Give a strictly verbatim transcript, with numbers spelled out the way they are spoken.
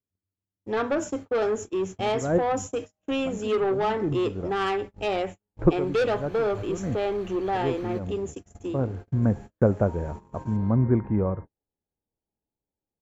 Number sequence is S four six three zero one eight nine F and date of birth is ten July nineteen sixty. पर मैं चलता गया अपनी मंजिल की ओर।